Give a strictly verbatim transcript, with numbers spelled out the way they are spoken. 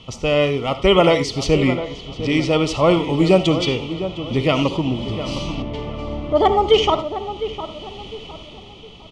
আস্তে রাতের বেলা স্পেশালি যে হিসাবে সবাই অভিযান চলছে দেখে আমরা খুব মুগ্ধ। প্রধানমন্ত্রী